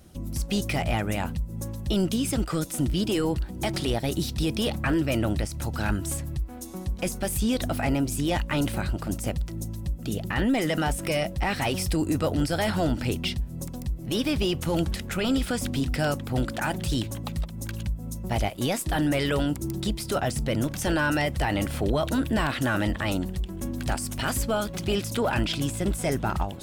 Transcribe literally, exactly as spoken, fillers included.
Speaker Area. In diesem kurzen Video erkläre ich dir die Anwendung des Programms. Es basiert auf einem sehr einfachen Konzept. Die Anmeldemaske erreichst du über unsere Homepage w w w punkt training for speaker punkt a t. Bei der Erstanmeldung gibst du als Benutzername deinen Vor- und Nachnamen ein. Das Passwort wählst du anschließend selber aus.